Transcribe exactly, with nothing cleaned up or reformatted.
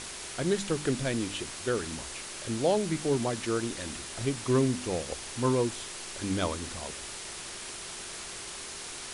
I missed her companionship very much, and long before my journey ended, I had grown dull, morose, and melancholy.